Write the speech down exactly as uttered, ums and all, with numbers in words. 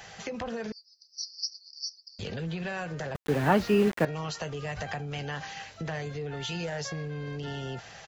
cent per cent en un llibre de lectura àgil que no està lligat a cap mena d'ideologies ni